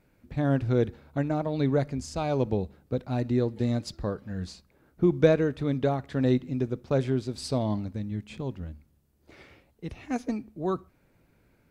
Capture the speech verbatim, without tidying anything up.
parenthood are not only reconcilable, but ideal dance partners. Who better to indoctrinate into the pleasures of song than your children? It hasn't worked